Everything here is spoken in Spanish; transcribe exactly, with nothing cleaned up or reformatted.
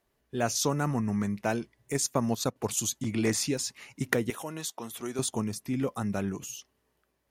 La zona monumental es famosa por sus iglesias y callejones construidos con estilo andaluz.